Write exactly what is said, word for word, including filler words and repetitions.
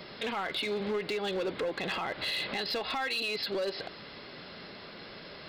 heart. You were dealing with a broken heart. And so Heart East was